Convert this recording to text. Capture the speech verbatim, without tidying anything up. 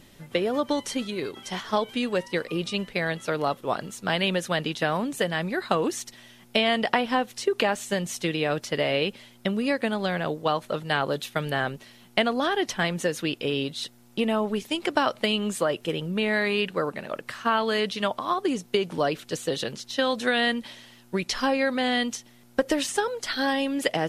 available to you to help you with your aging parents or loved ones. My name is Wendy Jones, and I'm your host. And I have two guests in studio today, and we are going to learn a wealth of knowledge from them. And a lot of times as we age, you know, we think about things like getting married, where we're going to go to college, you know, all these big life decisions, children, retirement. But there's sometimes as